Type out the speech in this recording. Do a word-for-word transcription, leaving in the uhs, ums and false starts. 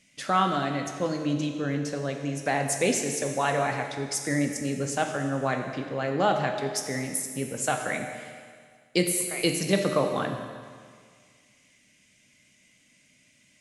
trauma, and it's pulling me deeper into like these bad spaces. So why do I have to experience needless suffering, or why do the people I love have to experience needless suffering? It's, right. It's a difficult one.